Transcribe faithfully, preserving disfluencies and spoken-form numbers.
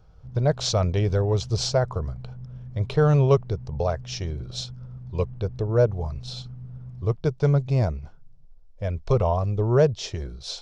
The next Sunday there was the sacrament, and Karen looked at the black shoes, looked at the red ones, looked at them again, and put on the red shoes.